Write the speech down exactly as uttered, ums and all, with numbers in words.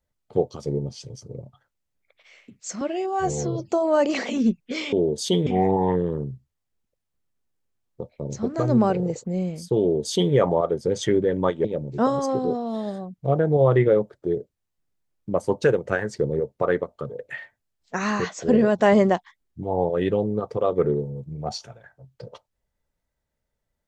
こう稼げましたね、それは。それは相当割合いい。そう、深夜、うん。だからそんなのもあるんですね。そう、深夜もあるんですね。終電間際までいたんですけど、あれも割が良くて、まあそっちはでも大変ですけどね、酔っ払いばっかで。ああ、それは大変だ。もういろんなトラブルを見ましたね、本当。